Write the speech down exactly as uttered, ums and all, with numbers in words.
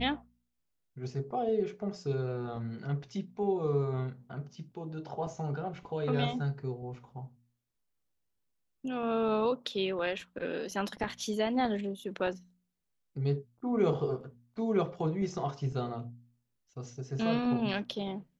Bien. Je sais pas, et je pense euh, un petit pot, euh, un petit pot de trois cents grammes, je crois, il est à Combien? cinq euros, je crois. Euh, ok, ouais, je peux... c'est un truc artisanal, je suppose. Mais tous leurs, euh, tous leurs produits ils sont artisanaux. Ça, c'est c'est ça le Hmm, problème. ok.